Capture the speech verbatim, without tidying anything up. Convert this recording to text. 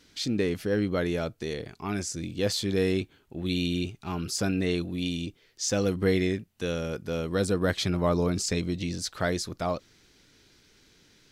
Day for everybody out there. Honestly, yesterday we um Sunday we celebrated the the resurrection of our Lord and Savior Jesus Christ. Without